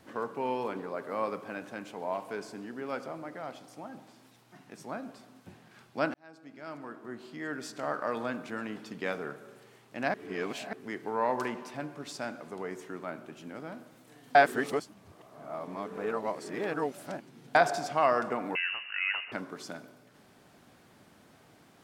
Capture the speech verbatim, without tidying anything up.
purple, and you're like, oh, the penitential office, and you realize, oh my gosh, it's Lent. It's Lent. Lent has begun. We're, we're here to start our Lent journey together. And actually, we're already ten percent of the way through Lent. Did you know that? Fast is hard, don't worry. ten percent.